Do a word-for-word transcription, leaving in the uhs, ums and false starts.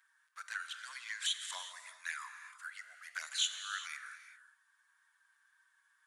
But there is no use in following him now, for he will be back sooner or later.